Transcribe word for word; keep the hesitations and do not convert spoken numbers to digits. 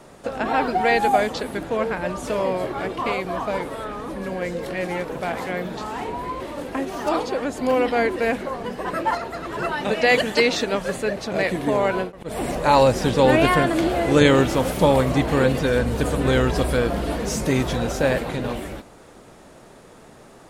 I hadn't read about it beforehand, so I came without knowing any of the background. I thought it was more about the the degradation of this internet porn. With Alice, there's all different layers of falling deeper into and different layers of a stage and a set, kind of.